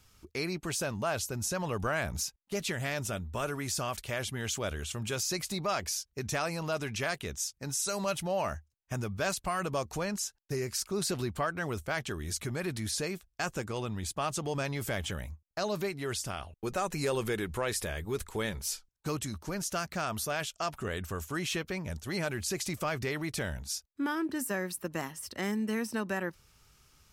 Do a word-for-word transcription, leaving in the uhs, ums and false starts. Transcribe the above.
eighty percent less than similar brands. Get your hands on buttery soft cashmere sweaters from just sixty bucks, Italian leather jackets, and so much more. And the best part about Quince, they exclusively partner with factories committed to safe, ethical, and responsible manufacturing. Elevate your style without the elevated price tag with Quince. Go to quince.com slash upgrade for free shipping and three sixty-five day returns. Mom deserves the best, and there's no better...